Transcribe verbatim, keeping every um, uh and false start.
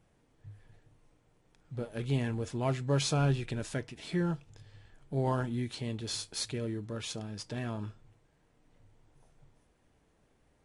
But again, with larger brush size, you can affect it here, or you can just scale your brush size down